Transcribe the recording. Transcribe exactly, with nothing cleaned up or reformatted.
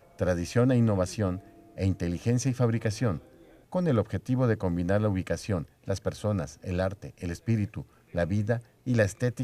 tradición e innovación, e inteligencia y fabricación, con el objetivo de combinar la ubicación, las personas, el arte, el espíritu, la vida y la estética